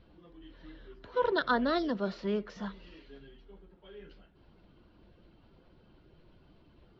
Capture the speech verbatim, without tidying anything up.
Порно анального секса.